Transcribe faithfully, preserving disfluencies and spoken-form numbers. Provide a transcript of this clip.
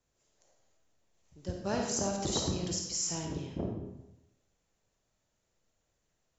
добавь в завтрашнее расписание